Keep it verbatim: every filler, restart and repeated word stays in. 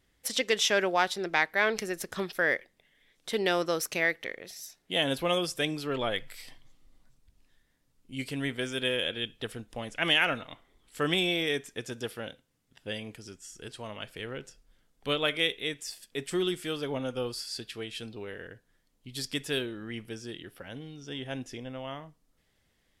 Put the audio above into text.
such a good show to watch in the background because it's a comfort to know those characters. Yeah, and it's one of those things where, like, you can revisit it at different points. I mean, I don't know. For me, it's it's a different thing because it's it's one of my favorites. But, like, it it's it truly feels like one of those situations where you just get to revisit your friends that you hadn't seen in a while.